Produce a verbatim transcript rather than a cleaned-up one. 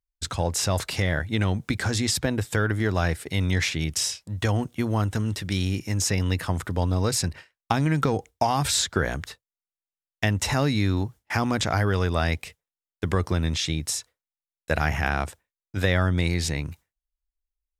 It's called self-care. You know, because you spend a third of your life in your sheets, don't you want them to be insanely comfortable? Now listen, I'm going to go off script and tell you how much I really like the Brooklinen sheets that I have. They are amazing.